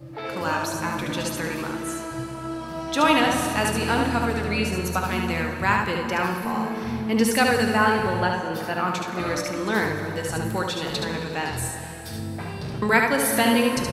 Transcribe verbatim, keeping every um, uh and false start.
collapse after just thirty months. Join us as we uncover the reasons behind their rapid downfall and discover the valuable lessons that entrepreneurs can learn from this unfortunate turn of events. From reckless spending to